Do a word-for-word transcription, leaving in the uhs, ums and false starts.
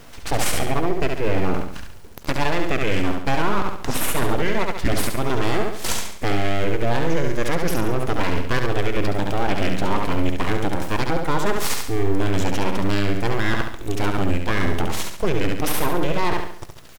cioè è veramente pieno, è veramente pieno, però possiamo dire che secondo me eh, i videogiochi sono molto belli, parlo del videogiocatore che gioca ogni tanto per fare qualcosa, non esageratamente, ma gioca ogni tanto, quindi possiamo dire